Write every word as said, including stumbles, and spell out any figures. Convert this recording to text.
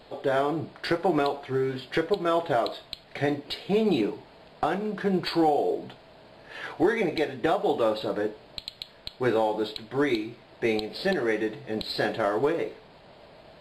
down, triple melt throughs, triple melt outs continue uncontrolled, we're going to get a double dose of it with all this debris being incinerated and sent our way.